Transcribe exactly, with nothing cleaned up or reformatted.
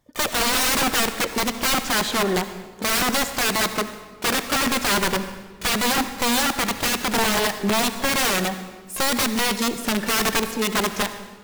അയ്യായിരം പേർക്ക് ഇരിക്കാൻ ശേഷിയുള്ള റാഞ്ചി സ്റ്റേഡിയത്തിൽ ഇറക്കുമതി ചെയ്തതും പ്രതിയും കയ്യിൽ പിടിക്കാത്തതുമായ മേൽക്കൂരയാണ് സി ഡബ്ല്യു ജി സംഘാടകർ സ്വീകരിച്ച